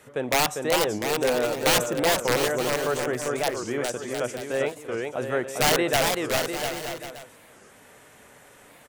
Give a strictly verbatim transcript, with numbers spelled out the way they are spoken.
in Boston, and the Boston Marathon was one of the first races we got to do. It was such a special thing. I was very excited. I was